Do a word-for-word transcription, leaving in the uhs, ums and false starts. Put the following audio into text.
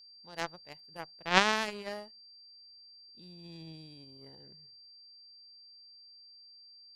morava perto da praia e